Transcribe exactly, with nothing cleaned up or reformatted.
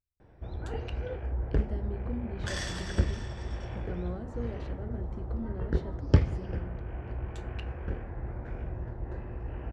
Entaama ikumi n'ishatu zihari, mukama waazo yashaba abantu ikumi na bashatu kuzirinda.